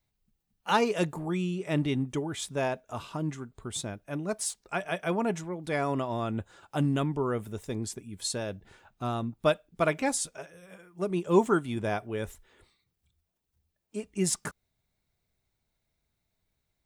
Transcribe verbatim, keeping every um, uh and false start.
I agree and endorse that a hundred percent. And let's, I, I want to drill down on a number of the things that you've said. Um, but, but I guess, uh, let me overview that with, it is